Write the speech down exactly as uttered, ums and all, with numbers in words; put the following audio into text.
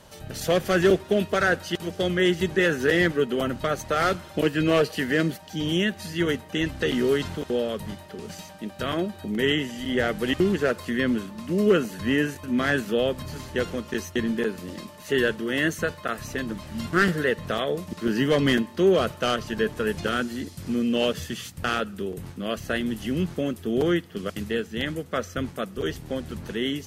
É só fazer o comparativo com o mês de dezembro do ano passado, onde nós tivemos quinhentos e oitenta e oito óbitos. Então, o mês de abril já tivemos duas vezes mais óbitos que aconteceram em dezembro. Ou seja, a doença está sendo mais letal, inclusive aumentou a taxa de letalidade no nosso estado. Nós saímos de um vírgula oito lá em dezembro, passamos para dois vírgula três